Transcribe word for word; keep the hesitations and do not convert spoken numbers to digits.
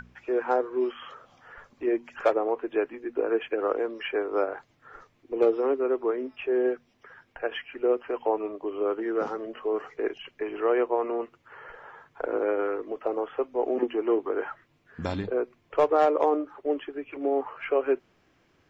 که هر روز یک خدمات جدیدی درش ارائه میشه و ملازمه داره با این که تشکیلات قانونگذاری و همینطور اجرای قانون متناسب با اون جلو بره. بله. تا به الان اون چیزی که ما شاهد